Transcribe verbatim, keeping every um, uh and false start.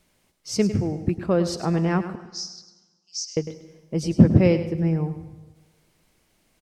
Simple, because I'm an alchemist, he said as he prepared the meal.